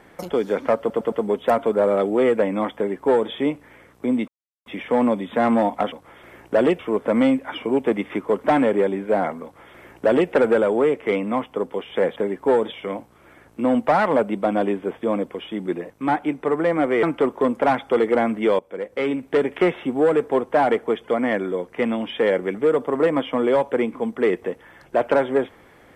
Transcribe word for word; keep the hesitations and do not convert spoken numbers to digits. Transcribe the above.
è già stato bocciato dalla U E dai nostri ricorsi, quindi ci sono, diciamo, la lettera assolutamente assolute difficoltà nel realizzarlo. La lettera della U E che è in nostro possesso, il ricorso, non parla di banalizzazione possibile, ma il problema vero, tanto il contrasto alle grandi opere, è il perché si vuole portare questo anello che non serve. Il vero problema sono le opere incomplete, la trasversalità